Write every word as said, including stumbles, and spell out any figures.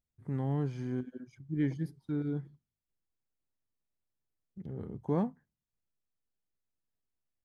Non, je, je voulais juste... euh, euh, quoi?